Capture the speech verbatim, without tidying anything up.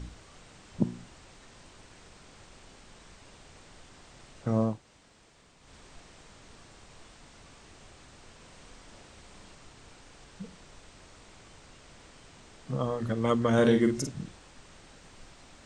اه. اه كان لاعب مهاري جدا.